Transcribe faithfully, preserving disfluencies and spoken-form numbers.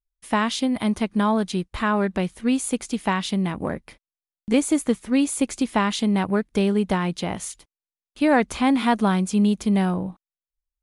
Fashion and technology powered by three sixty Fashion Network. This is the three sixty Fashion Network Daily Digest. Here are ten headlines you need to know.